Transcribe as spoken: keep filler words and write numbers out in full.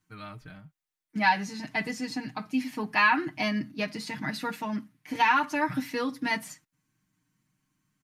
Inderdaad, ja. Ja, het is, dus een, het is dus een actieve vulkaan. En je hebt dus zeg maar een soort van krater gevuld met